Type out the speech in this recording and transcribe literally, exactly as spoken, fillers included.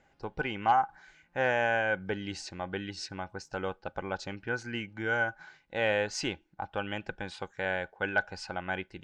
prima. È bellissima, bellissima questa lotta per la Champions League. Eh, sì, attualmente penso che quella che se la meriti